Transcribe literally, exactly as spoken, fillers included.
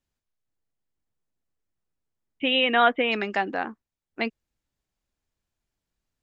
Sí, no, sí, me encanta. Me